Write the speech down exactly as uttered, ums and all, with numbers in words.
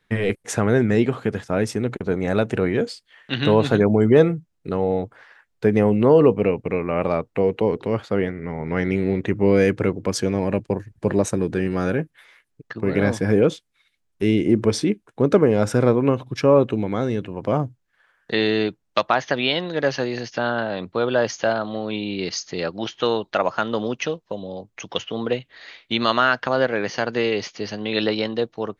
eh, exámenes médicos que te estaba diciendo que tenía la tiroides, Ujú, todo ujú. salió muy bien, no tenía un nódulo, pero, pero la verdad, todo, todo, todo está bien, no, no hay ningún tipo de preocupación ahora por, por la salud de mi madre, Qué pues bueno. gracias a Dios. Y, y pues sí, cuéntame, hace rato no he escuchado a tu mamá ni a tu papá. Eh, papá está bien, gracias a Dios está en Puebla, está muy este, a gusto, trabajando mucho, como su costumbre. Y mamá acaba de regresar de este, San Miguel de Allende